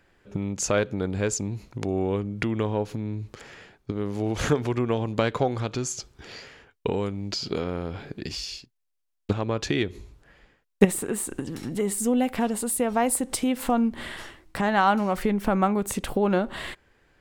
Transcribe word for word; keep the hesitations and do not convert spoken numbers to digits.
In Zeiten in Hessen, wo du noch auf dem, wo, wo du noch einen Balkon hattest und äh, ich einen Hammer-Tee. Das ist, das ist so lecker. Das ist der weiße Tee von, keine Ahnung, auf jeden Fall Mango-Zitrone.